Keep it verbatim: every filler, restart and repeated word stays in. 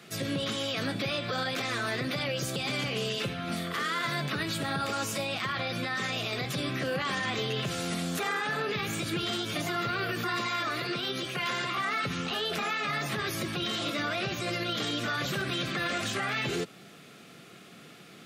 To me, I'm a big boy now and I'm very scary. I punch my wall, stay out at night, and I do karate. Don't message me cause I won't reply, I wanna make you cry. Ain't that how it's supposed to be, though it isn't me, but you'll be betrayed.